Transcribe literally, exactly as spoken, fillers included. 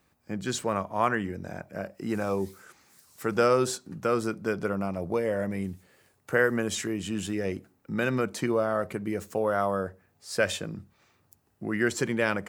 and just want to honor you in that. Uh, you know, for those those that, that, that are not aware, I mean, prayer ministry is usually a minimum of two hour, could be a four hour session where you're sitting down